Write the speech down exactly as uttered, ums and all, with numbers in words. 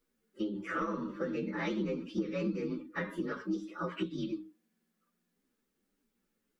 Den Traum von den eigenen vier Wänden hat sie noch nicht aufgegeben.